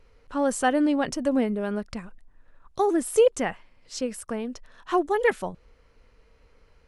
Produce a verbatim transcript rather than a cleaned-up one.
Paula suddenly went to the window and looked out. "Oh, Lisita!" she exclaimed. "How wonderful!"